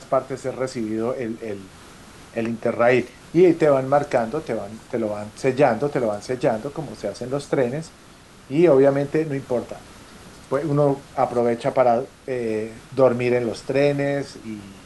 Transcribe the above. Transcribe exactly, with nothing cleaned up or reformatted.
partes es recibido el, el, el Interrail. Y te van marcando, te, van, te lo van sellando, te lo van sellando como se hacen los trenes, y obviamente no importa. Pues uno aprovecha para eh, dormir en los trenes y